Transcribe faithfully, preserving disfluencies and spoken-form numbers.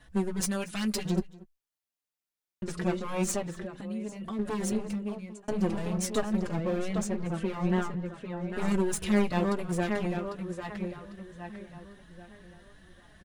There was no advantage of cooperation, and even in obvious inconvenience underlying stopping cooperation and sending free on now, the order was carried out exactly.